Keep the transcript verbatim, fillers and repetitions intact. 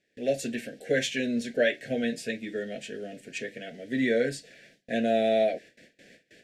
lots of different questions, great comments. Thank you very much, everyone, for checking out my videos. And uh,